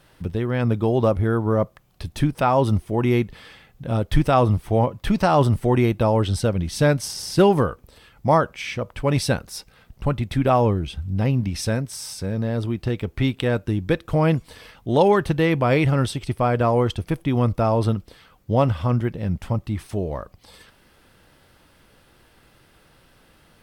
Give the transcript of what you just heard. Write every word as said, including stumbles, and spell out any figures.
But they ran the gold up here. We're up to two thousand forty-eight, uh, two thousand forty-eight dollars and seventy cents. Silver, March, up twenty cents, twenty-two dollars and ninety cents. And as we take a peek at the Bitcoin, lower today by eight hundred sixty-five dollars to fifty-one thousand one hundred twenty-four dollars.